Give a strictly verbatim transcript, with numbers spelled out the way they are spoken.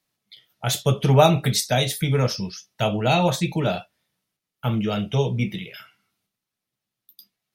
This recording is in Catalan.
Es pot trobar en cristalls fibrosos, tabular o acicular, amb lluentor vítria.